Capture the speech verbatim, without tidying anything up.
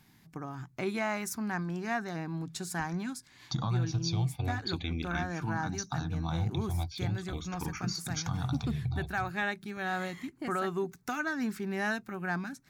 Ella es una amiga de muchos años, violinista, locutora de radio, también de, uh, tienes yo no sé cuántos años de trabajar aquí, ¿verdad, Betty? Productora de infinidad de programas